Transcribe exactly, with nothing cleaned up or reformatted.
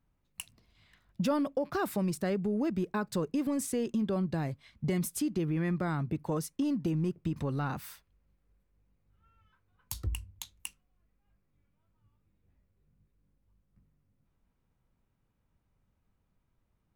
John Okafor Mister Ibu wey be actor even say he don die, dem still dey remember am because he dey make people laugh.